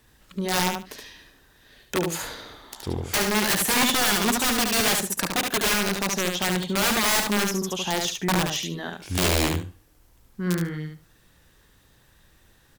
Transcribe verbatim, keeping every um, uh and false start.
Ja, doof. Doof. Also ein extrem schon in unserer W G, was jetzt kaputt gegangen ist, was wir wahrscheinlich neu brauchen, ist unsere scheiß Spülmaschine. Wie? Hm.